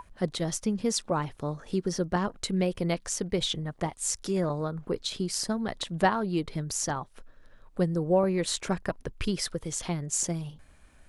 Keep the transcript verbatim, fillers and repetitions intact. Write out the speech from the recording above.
Adjusting his rifle, he was about to make an exhibition of that skill on which he so much valued himself, when the warrior struck up the piece with his hand, saying,